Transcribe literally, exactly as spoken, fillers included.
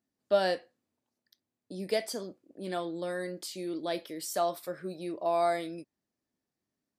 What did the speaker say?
but you get to, you know, learn to like yourself for who you are, and